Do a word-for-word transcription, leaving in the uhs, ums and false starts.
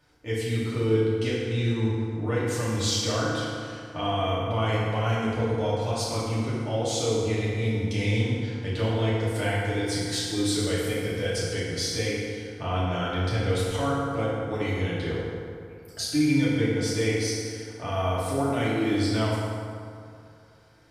If you could get you right from the start uh, by buying the Pokeball Plus bug, you could also get it in-game. I don't like the fact that it's exclusive. I think that that's a big mistake on uh, Nintendo's part, but what are you going to do? Speaking of big mistakes, uh, Fortnite is now